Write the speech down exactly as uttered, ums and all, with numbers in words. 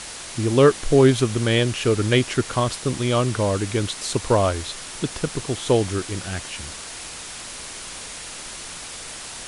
The alert poise of the man showed a nature constantly on guard against surprise, the typical soldier in action.